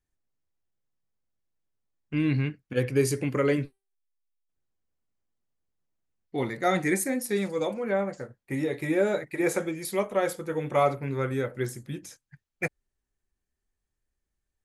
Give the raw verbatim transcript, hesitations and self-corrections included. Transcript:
Uhum. É que daí você compra lá em... Pô, legal, interessante isso aí. Eu vou dar uma olhada, cara. Queria, queria, queria saber disso lá atrás pra ter comprado quando valia preço de pizza.